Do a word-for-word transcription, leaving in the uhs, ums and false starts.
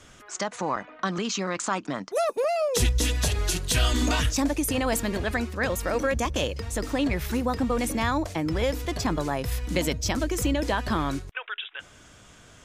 Step four. Unleash your excitement. Chumba Casino has been delivering thrills for over a decade. So claim your free welcome bonus now and live the Chumba life. Visit Chumba Casino dot com.